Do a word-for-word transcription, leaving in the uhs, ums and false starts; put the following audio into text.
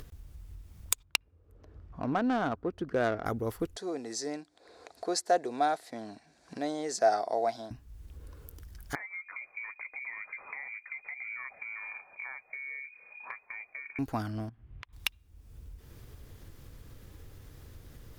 Ɔman a Portugal aborɔfo too ne dzin Costa do Marfin no nye dza ɔwɔ he. Mpoano.